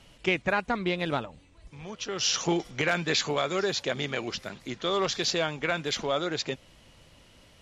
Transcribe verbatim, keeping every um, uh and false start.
que tratan bien el balón. Muchos ju- grandes jugadores que a mí me gustan, y todos los que sean grandes jugadores que